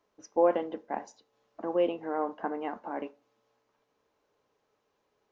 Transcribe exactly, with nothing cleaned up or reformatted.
was bored and depressed, awaiting her own coming-out party.